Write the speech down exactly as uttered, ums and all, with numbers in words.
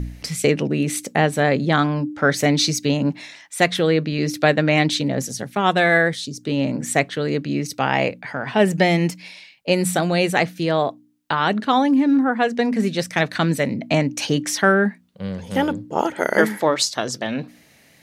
to say the least, as a young person. She's being sexually abused by the man she knows as her father. She's being sexually abused by her husband. In some ways, I feel odd calling him her husband because he just kind of comes in and takes her. Mm-hmm. He kind of bought her. Her forced husband.